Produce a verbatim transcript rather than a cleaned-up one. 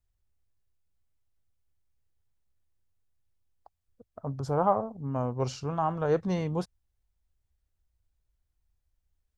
بصراحة ما برشلونة عاملة يا ابني.